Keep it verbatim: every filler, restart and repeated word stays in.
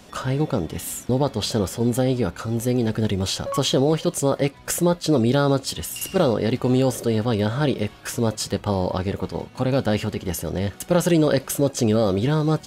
介護官です。ノバとしての存在意義は完全になくなりました。そしてもう一つは X マッチのミラーマッチです。スプラのやり込み要素といえばやはり X マッチでパワーを上げること。これが代表的ですよね。スプラスリーの X マッチにはミラーマッ